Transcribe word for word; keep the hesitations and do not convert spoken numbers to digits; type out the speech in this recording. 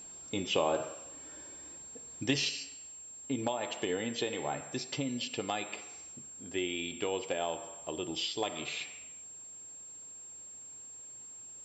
inside. This, in my experience anyway, this tends to make the Dawes valve a little sluggish.